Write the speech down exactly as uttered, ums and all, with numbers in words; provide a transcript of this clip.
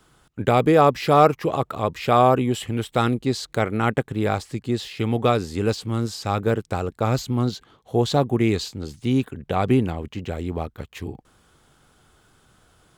ڈابے آبشار چھُ اکھ آبشار یُس ہندوستان کِس کرناٹک ریاست کِس شیموگا ضلعس منٛز ساگر تالُکہَس منٛز ہوساگڈے یَس نزدیٖک ڈابے ناوٕچ جایہِ واقعہ چھُ۔